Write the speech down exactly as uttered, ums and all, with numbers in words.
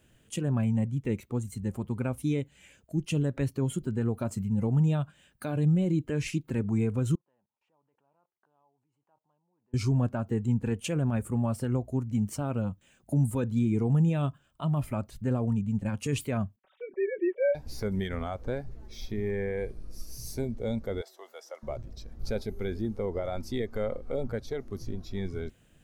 cele mai inedite expoziții de fotografie cu cele peste o sută de locații din România care merită și trebuie văzute. Jumătate dintre cele mai frumoase locuri din țară. Cum văd ei România, am aflat de la unii dintre aceștia. Sunt minunate și sunt încă destul de sălbatice, ceea ce prezintă o garanție că încă cel puțin cincizeci